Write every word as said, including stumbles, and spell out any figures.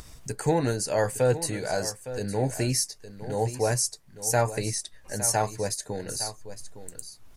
The corners are referred to as the northeast, northwest, southeast, and southwest corners.